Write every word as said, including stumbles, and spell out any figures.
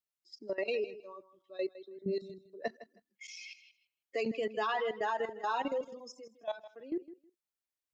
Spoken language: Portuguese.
não é? Então aproveito mesmo para... Tenho que andar, andar, andar, eles vão sempre para a frente.